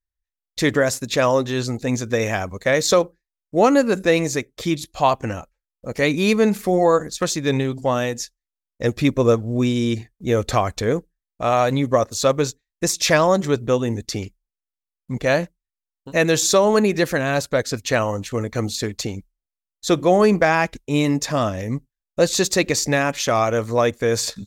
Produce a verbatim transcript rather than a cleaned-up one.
to address the challenges and things that they have, okay? So one of the things that keeps popping up, okay, even for, especially the new clients and people that we, you know, talk to, uh, and you brought this up, is this challenge with building the team, okay? And there's so many different aspects of challenge when it comes to a team. So going back in time, let's just take a snapshot of like this